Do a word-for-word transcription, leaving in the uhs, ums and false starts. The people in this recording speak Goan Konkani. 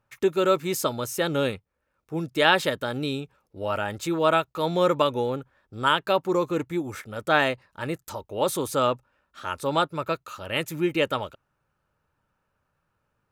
कश्ट करप ही समस्या न्हय, पूण त्या शेतांनी वरांचीं वरां कमर बागोवन नाका पुरो करपी उश्णताय आनी थकवो सोंसप हाचो मात म्हाका खरेंच वीट येता म्हाका.